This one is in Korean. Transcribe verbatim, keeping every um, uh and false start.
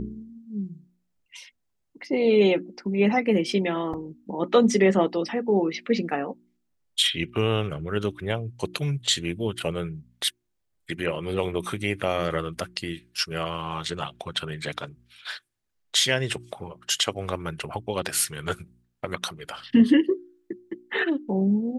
음. 혹시 독일에 살게 되시면 뭐 어떤 집에서 또 살고 싶으신가요? 집은 아무래도 그냥 보통 집이고 저는 집, 집이 어느 정도 크기다라는 딱히 중요하지는 않고 저는 이제 약간 치안이 좋고 주차 공간만 좀 확보가 됐으면은 완벽합니다. 오.